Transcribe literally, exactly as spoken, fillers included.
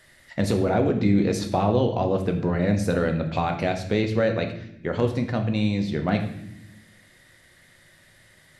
And so what I would do is follow all of the brands that are in the podcast space, right? Like your hosting companies, your mic